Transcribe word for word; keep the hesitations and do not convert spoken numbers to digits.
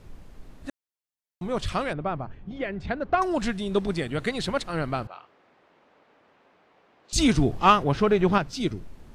没有长远的办法，眼前的当务之急你都不解决，给你什么长远办法？记住啊，我说这句话，记住。